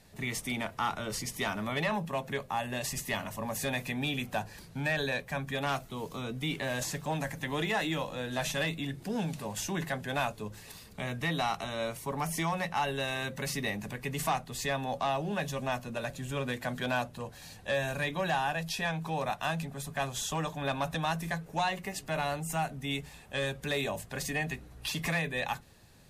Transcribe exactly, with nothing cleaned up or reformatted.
triestina a uh, Sistiana. Ma veniamo proprio al Sistiana, formazione che milita nel campionato uh, di uh, seconda categoria. Io uh, lascerei il punto sul campionato uh, della uh, formazione al uh, presidente, perché di fatto siamo a una giornata dalla chiusura del campionato uh, regolare. C'è ancora, anche in questo caso solo con la matematica, qualche speranza di uh, playoff. Presidente, ci crede a